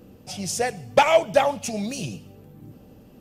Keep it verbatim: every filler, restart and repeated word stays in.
He said, bow down to me